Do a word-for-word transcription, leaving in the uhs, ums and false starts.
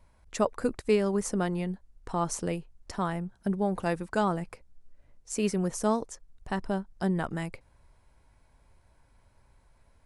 Chop cooked veal with some onion, parsley, thyme and one clove of garlic. Season with salt, pepper and nutmeg.